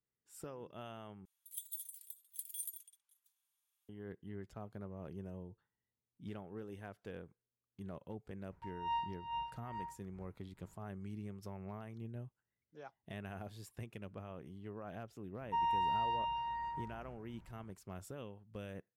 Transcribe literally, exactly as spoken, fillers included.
So, um, you're you were talking about, you know, you don't really have to, you know, open up your your comics anymore because you can find mediums online, you know. Yeah. And I was just thinking about, you're right, absolutely right, because I, you know, I don't read comics myself, but